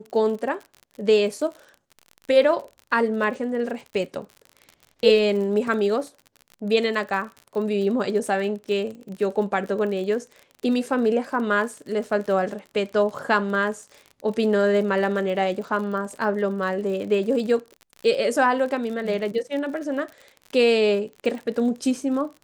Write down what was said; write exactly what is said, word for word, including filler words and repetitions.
contra de eso, pero al margen del respeto. En mis amigos vienen acá, convivimos, ellos saben que yo comparto con ellos y mi familia jamás les faltó al respeto, jamás opinó de mala manera de ellos, jamás habló mal de, de ellos y yo, eso es algo que a mí me alegra. Yo soy una persona que, que respeto muchísimo